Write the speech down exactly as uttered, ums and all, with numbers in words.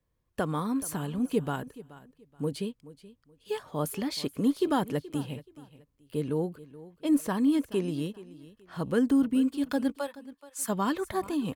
تمام سالوں کے بعد مجھے یہ حوصلہ شکنی کی بات لگتی ہے کہ لوگ انسانیت کے لیے ہبل دوربین کی قدر پر سوال اٹھاتے ہیں۔